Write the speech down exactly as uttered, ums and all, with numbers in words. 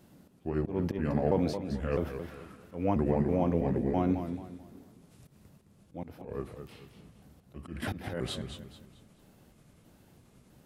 little dim bottoms have a one to one to one to one to one, one to five. A good comparison.